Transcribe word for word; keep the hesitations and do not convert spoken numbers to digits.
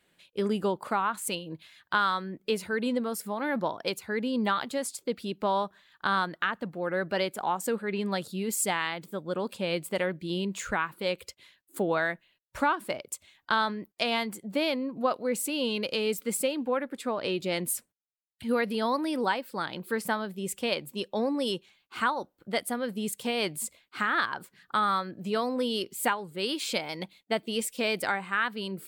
illegal crossing um, is hurting the most vulnerable. It's hurting not just the people um, at the border, but it's also hurting, like you said, the little kids that are being trafficked for profit. Um, and then what we're seeing is the same Border Patrol agents who are the only lifeline for some of these kids, the only help that some of these kids have, um, the only salvation that these kids are having